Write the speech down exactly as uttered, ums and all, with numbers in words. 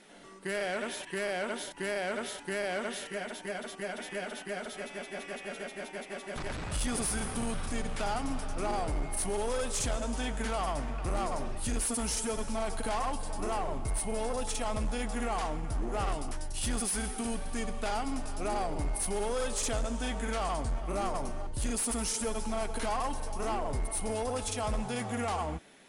Gas, gas, gas, gas, gas, gas, gas, gas, gas, gas, gas, gas, gas, gas. Если тут и там, раунд, сволочь, андеграунд, раунд. Если ждет нокаут, раунд, сволочь, андеграунд, раунд. Если тут и там, раунд, сволочь, андеграунд, раунд. Если ждет нокаут, раунд, сволочь, андеграунд.